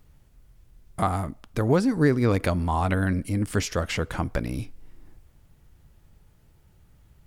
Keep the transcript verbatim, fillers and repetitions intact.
uh, there wasn't really like a modern infrastructure company